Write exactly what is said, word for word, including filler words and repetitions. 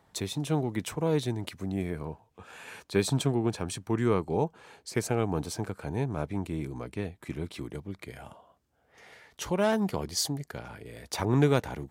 제 신청곡이 초라해지는 기분이에요. 제 신청곡은 잠시 보류하고 세상을 먼저 생각하는 마빈 게이 음악에 귀를 기울여 볼게요. 초라한 게 어디 있습니까? 예, 장르가 다르고